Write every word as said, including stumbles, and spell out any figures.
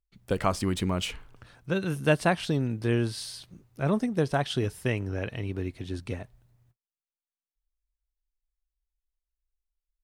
that cost you way too much. That's actually, there's, I don't think there's actually a thing that anybody could just get.